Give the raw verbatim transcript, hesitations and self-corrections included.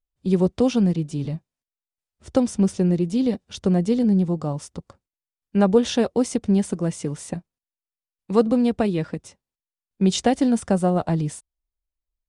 Его тоже нарядили. В том смысле нарядили, что надели на него галстук. На большее Осип не согласился. «Вот бы мне поехать», – мечтательно сказала Алис.